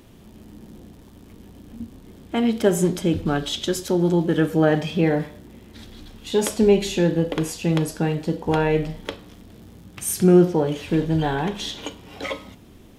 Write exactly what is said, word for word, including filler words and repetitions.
And it doesn't take much, just a little bit of lead here, just to make sure that the string is going to glide smoothly through the notch.